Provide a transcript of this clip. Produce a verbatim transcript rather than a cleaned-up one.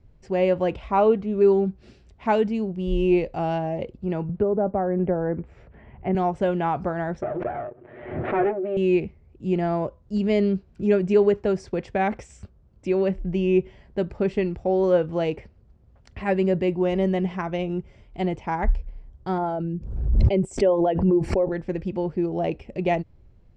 way of like, how do how do we uh you know build up our endurance and also not burn ourselves out? How do we you know even you know deal with those switchbacks, deal with the the push and pull of like having a big win and then having an attack, um and still like move forward for the people who, like, again,